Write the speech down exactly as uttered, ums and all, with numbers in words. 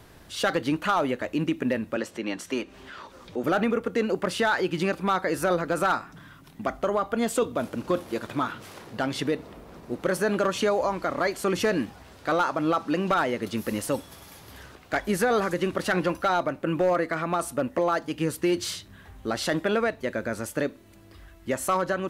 Syaka jing tau ya ka Independent Palestinian State. U Vladimir Putin upersya ya kijing tma ka Israel ha Gaza. Bat terwa penyesuk ban penkut ya ka tma. Dang shibit u Presiden ka Rusia ong ka right solution kala ban lap lengba ya kijing penyesuk. Ka Israel ha kijing persyang jongka ban penbor ya ka Hamas ban pelat ya ki hostage la shan penlewet ya ka Gaza Strip. Ya saho jan